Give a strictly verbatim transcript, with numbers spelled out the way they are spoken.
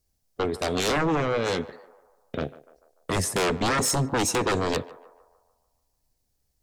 Porque está bien, eh, este, bien cinco y siete,